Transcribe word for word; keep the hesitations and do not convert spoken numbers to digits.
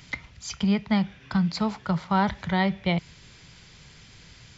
секретная концовка far cry пять